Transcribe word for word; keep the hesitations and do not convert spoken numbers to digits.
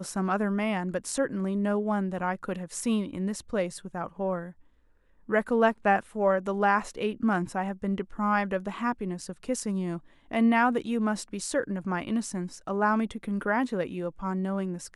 some other man, but certainly no one that I could have seen in this place without horror. Recollect that for the last eight months I have been deprived of the happiness of kissing you, and now that you must be certain of my innocence, allow me to congratulate you upon knowing this